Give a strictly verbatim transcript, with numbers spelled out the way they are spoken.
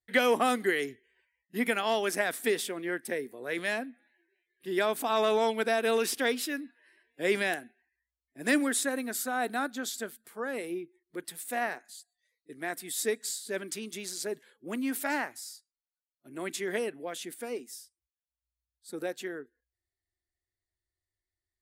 go hungry, you can always have fish on your table. Amen? Can y'all follow along with that illustration? Amen. And then we're setting aside not just to pray, but to fast. In Matthew six seventeen, Jesus said, when you fast, anoint your head, wash your face, so that your